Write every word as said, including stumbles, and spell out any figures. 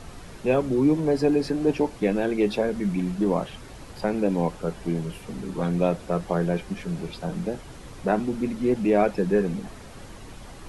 Ya bu uyum meselesinde çok genel geçer bir bilgi var. Sen de muhakkak duymuşsundur. Ben de hatta paylaşmışımdır sende. Ben bu bilgiye biat ederim ya.